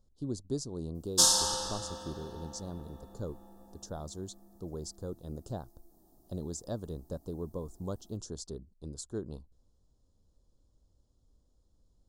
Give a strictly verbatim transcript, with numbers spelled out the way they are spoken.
He was busily engaged with the prosecutor in examining the coat, the trousers, the waistcoat, and the cap, and it was evident that they were both much interested in the scrutiny.